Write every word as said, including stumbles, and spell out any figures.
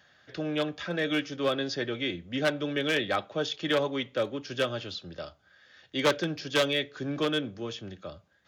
대통령 탄핵을 주도하는 세력이 미한동맹을 약화시키려 하고 있다고 주장하셨습니다. 이 같은 주장의 근거는 무엇입니까?